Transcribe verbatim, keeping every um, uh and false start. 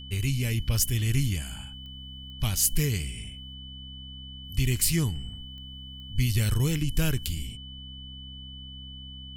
y Pastelería Pasté. Dirección: Villarroel y Tarqui.